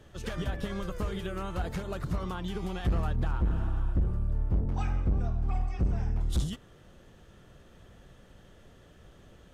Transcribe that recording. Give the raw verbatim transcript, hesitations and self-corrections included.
Yeah, I came with the flow, you don't know that I cut like a pro man, you don't wanna enter like that. What the fuck is that? Yeah.